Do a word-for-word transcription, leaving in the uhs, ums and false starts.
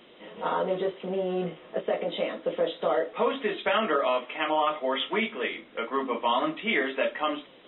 Uh, they just need a second chance, a fresh start. Post is founder of Camelot Horse Weekly, a group of volunteers that comes